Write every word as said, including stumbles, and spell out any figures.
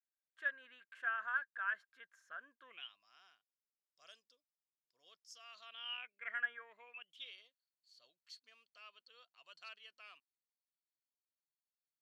उच्चनिरीक्षाः काश्चित् सन्तु नाम, परन्तु प्रोत्साहनाग्रहणयोः मध्ये सौक्ष्म्यं तावत् अवधार्यताम्।